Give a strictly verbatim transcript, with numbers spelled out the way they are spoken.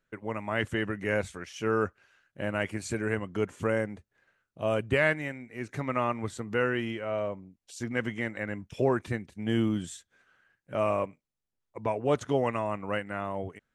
one of my favorite guests for sure, and I consider him a good friend. Uh, Daniel is coming on with some very um, significant and important news um, about what's going on right now